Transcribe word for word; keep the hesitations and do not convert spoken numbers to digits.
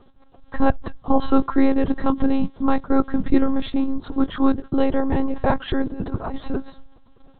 Cut also created a company, Microcomputer Machines, which would later manufacture the devices.